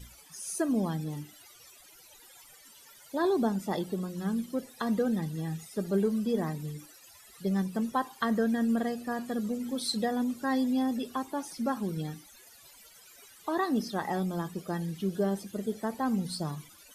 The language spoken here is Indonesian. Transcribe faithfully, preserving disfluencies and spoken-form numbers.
semuanya. Lalu bangsa itu mengangkut adonannya sebelum diraih, dengan tempat adonan mereka terbungkus dalam kainnya di atas bahunya. Orang Israel melakukan juga seperti kata Musa,